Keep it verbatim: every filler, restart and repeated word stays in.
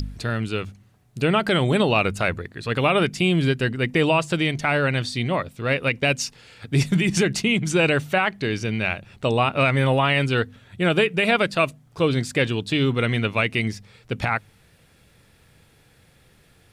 in terms of they're not going to win a lot of tiebreakers. Like a lot of the teams that they're like they lost to the entire N F C North, right? Like that's these are teams that are factors in that. The I mean the Lions are, you know, they they have a tough closing schedule too, but I mean the Vikings, the Pack